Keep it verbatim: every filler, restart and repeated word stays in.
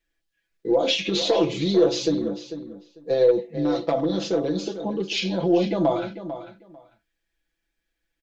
Eu acho que eu só vi assim, é, na tamanha excelência quando tinha Juan Gamar.